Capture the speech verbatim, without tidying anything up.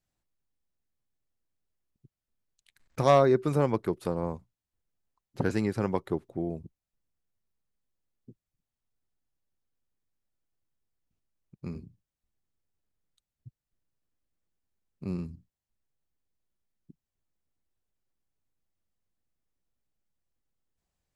다 예쁜 사람밖에 없잖아. 잘생긴 사람밖에 없고. 음, 음,